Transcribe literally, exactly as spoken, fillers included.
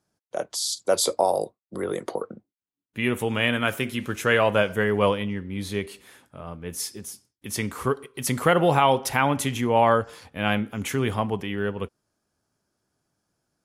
that's that's all really important. Beautiful, man. And I think you portray all that very well in your music. Um, it's it's it's inc- it's incredible how talented you are, and I'm I'm truly humbled that you're able to